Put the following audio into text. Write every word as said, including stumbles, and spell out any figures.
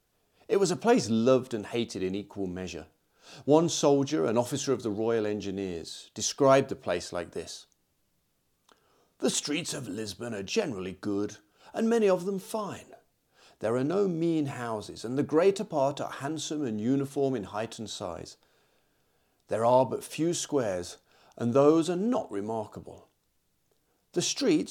It was a place loved and hated in equal measure. One soldier, an officer of the Royal Engineers, described the place like this. The streets of Lisbon are generally good, and many of them fine. There are no mean houses, and the greater part are handsome and uniform in height and size. There are but few squares, and those are not remarkable. The streets